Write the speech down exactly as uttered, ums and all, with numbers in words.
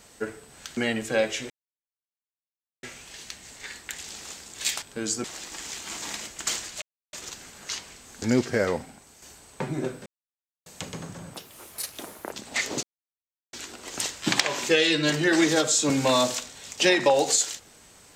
manufacturer is the new paddle. Okay, and then here we have some uh, J-bolts.